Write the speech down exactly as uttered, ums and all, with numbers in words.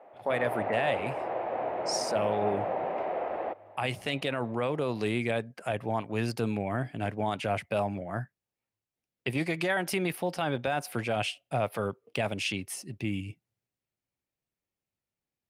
quite every day. So I think in a roto league, I'd I'd want Wisdom more, and I'd want Josh Bell more. If you could guarantee me full time at bats for Josh uh, for Gavin Sheets, it'd be